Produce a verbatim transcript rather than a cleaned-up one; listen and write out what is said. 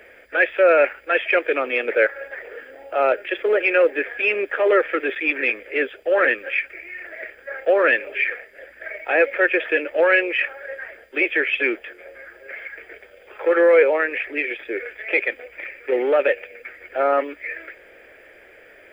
Nice, uh, nice jump in on the end of there. Uh, just to let you know, the theme color for this evening is orange. Orange. I have purchased an orange leisure suit. Corduroy orange leisure suit. It's kicking. You'll love it. Um,